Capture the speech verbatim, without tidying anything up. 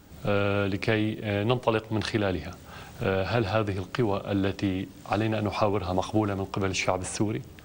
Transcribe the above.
لكي ننطلق من خلالها. هل هذه القوى التي علينا أن نحاورها مقبولة من قبل الشعب السوري؟